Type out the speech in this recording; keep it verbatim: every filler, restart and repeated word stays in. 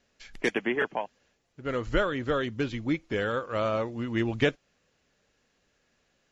Good to be here, Paul. It's been a very, very busy week there. Uh, we, we will get